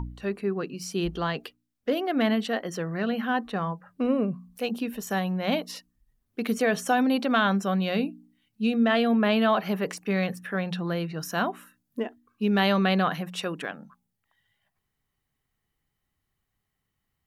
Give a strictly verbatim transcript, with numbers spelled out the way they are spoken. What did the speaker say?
Tuku, what you said, like, being a manager is a really hard job. Mm. Thank you for saying that, because there are so many demands on you. You may or may not have experienced parental leave yourself. Yeah. You may or may not have children.